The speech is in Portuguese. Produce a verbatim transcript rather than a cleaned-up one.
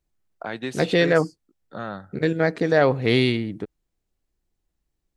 Aí Não é desses que ele é, o- três. Ah, ele não é que ele é o rei do...